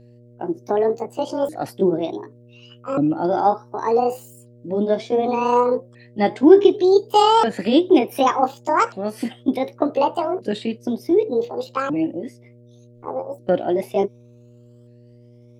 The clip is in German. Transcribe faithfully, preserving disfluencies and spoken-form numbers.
Ganz toll und tatsächlich Asturien. Ähm, also auch alles wunderschöne Naturgebiete. Es regnet sehr oft dort, was der komplette Unterschied zum Süden von Spanien ist. Also ist dort alles sehr